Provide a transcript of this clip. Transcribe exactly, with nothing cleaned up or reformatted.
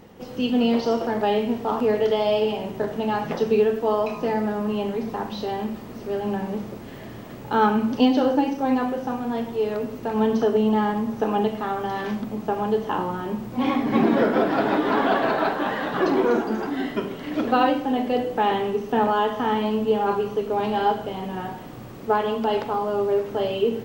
Steve and Angela for inviting us all here today and for putting on such a beautiful ceremony and reception. It's really nice. Um, Angela, it was nice growing up with someone like you, someone to lean on, someone to count on, and someone to tell on. You've always been a good friend. We spent a lot of time, you know, obviously growing up and uh, riding bikes all over the place.